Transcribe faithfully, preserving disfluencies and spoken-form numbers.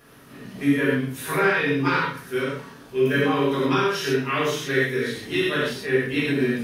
die dem freien Markt und dem automatischen Ausgleich des jeweils ergebenen